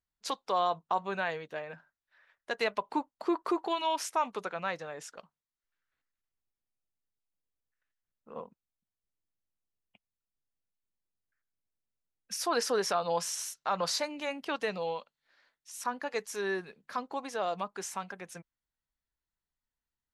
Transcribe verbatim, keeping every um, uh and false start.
ちょっとあ危ないみたいな。だってやっぱく、く、くこのスタンプとかないじゃないですか。うんそうです、そうです。あの、すあの、宣言協定のさんかげつ、観光ビザはマックスさんかげつ